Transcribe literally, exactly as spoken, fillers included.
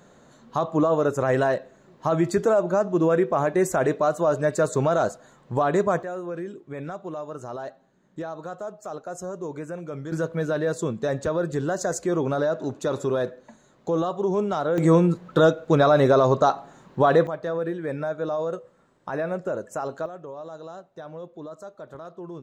हा पुलावरच राहिलाय। हा विचित्र अपघात बुधवारी पहाटे साडेपाच वाजण्याच्या सुमारास वाडे फाट्यावरील वेण्णा पुलावर झालाय। या अपघातात चालकासह दोघे जण गंभीर जखमी झाले असून त्यांच्यावर जिल्हा शासकीय रुग्णालयात उपचार सुरू आहेत। कोल्हापूरहून नारळ घेऊन ट्रक पुण्याला निघाला होता। वाडे फाट्यावरील वेण्णा पुलावर आल्यानंतर चालकाला डोळा लागला, त्यामुळे पुलाचा कठडा तोडून